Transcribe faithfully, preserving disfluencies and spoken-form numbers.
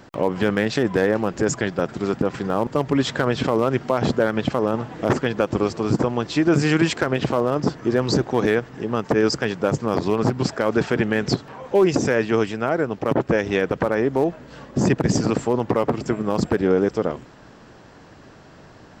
Obviamente a ideia é manter as candidaturas até o final. Então, politicamente falando e partidariamente falando, as candidaturas todas estão mantidas e juridicamente falando, iremos recorrer e manter os candidatos nas urnas e buscar o deferimento ou em sede ordinária, no próprio T R E da Paraíba, ou, se preciso for, no próprio Tribunal Superior Eleitoral.